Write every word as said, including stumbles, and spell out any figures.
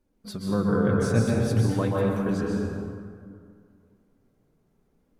of murder and sentenced to life in prison.